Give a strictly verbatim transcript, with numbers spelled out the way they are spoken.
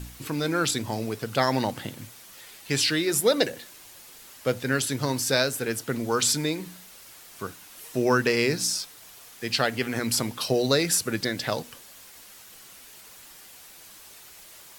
from the nursing home with abdominal pain. History is limited, but the nursing home says that it's been worsening for four days. They tried giving him some Colace, but it didn't help.